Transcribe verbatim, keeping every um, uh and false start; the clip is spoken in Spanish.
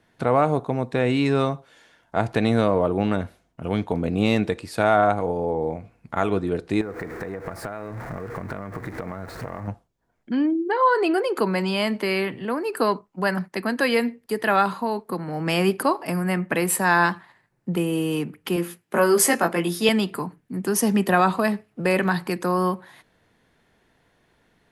trabajo, ¿cómo te ha ido? ¿Has tenido alguna, algún inconveniente quizás o algo divertido que te haya pasado? A ver, contame un poquito más de tu trabajo. Mm, No, ningún inconveniente. Lo único, bueno, te cuento, yo, yo trabajo como médico en una empresa de que f- produce papel higiénico. Entonces mi trabajo es ver más que todo